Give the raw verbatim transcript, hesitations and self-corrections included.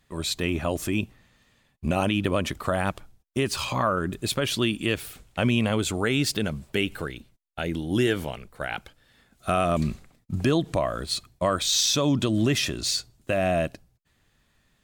or stay healthy, not eat a bunch of crap. It's hard, especially if, I mean, I was raised in a bakery. I live on crap. Um, Built Bars are so delicious that